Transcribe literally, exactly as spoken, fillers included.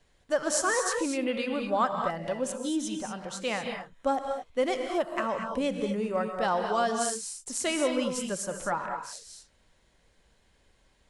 That the science community would want Benda was easy to understand, but that it could outbid the New York Bell was, to say the least, a surprise.